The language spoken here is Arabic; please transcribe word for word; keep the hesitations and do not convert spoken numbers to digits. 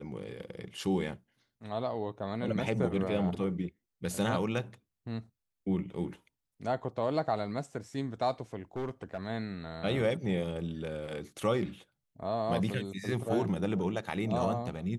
الم- الشو يعني. آه لا، وكمان انا بحبه غير الماستر كده آه، مرتبط بيه. بس انا الم... هقول لك. مم. قول قول. لا، كنت اقول لك على الماستر سين بتاعته في الكورت كمان. اه ايوه يا ابني ال- الترايل. اه، ما آه، دي في كانت ال... في في سيزون فور، الترايل. ما ده اللي بقول لك عليه، اللي هو اه انت اه بنيت